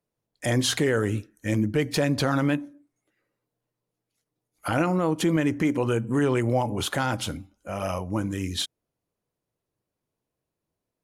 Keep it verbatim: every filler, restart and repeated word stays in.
and scary. In the Big Ten tournament, I don't know too many people that really want Wisconsin uh, when these